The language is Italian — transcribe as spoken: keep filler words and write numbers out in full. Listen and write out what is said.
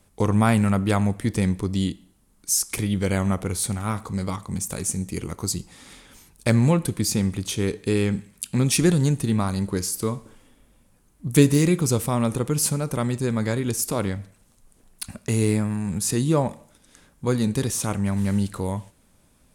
ormai non abbiamo più tempo di scrivere a una persona ah come va, come stai, sentirla così. È molto più semplice e non ci vedo niente di male in questo, vedere cosa fa un'altra persona tramite magari le storie. E um, se io voglio interessarmi a un mio amico,